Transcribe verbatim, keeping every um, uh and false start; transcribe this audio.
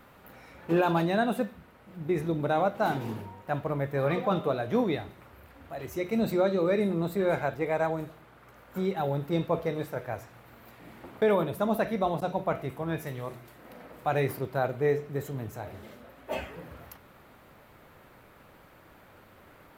La mañana no se vislumbraba tan, tan prometedor en cuanto a la lluvia. Parecía que nos iba a llover y no nos iba a dejar llegar a buen, a buen tiempo aquí en nuestra casa. Pero bueno, estamos aquí, vamos a compartir con el Señor para disfrutar de, de su mensaje.